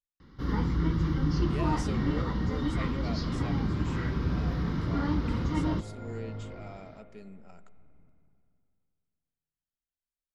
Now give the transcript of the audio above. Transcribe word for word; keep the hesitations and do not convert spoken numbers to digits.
Yeah, so we're, we're excited about this acquisition uh, from self-storage uh, up in uh,